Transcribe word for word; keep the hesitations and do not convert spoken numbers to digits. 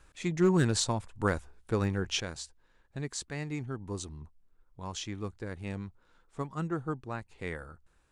She drew in a soft breath, filling her chest and expanding her bosom, while she looked at him from under her black hair.